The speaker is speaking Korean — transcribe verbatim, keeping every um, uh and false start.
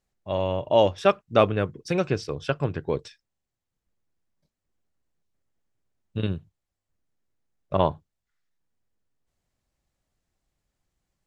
어, 어, 시작, 나 그냥 생각했어. 시작하면 될 것 같아. 응, 어,